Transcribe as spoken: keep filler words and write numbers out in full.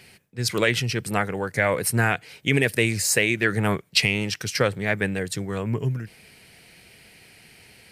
this relationship is not going to work out. It's not, even if they say they're going to change, because trust me, I've been there too, where I'm, I'm going to